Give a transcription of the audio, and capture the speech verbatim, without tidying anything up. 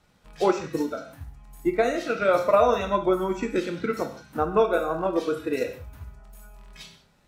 Очень круто. И, конечно же, в пролом я мог бы научиться этим трюкам намного-намного быстрее.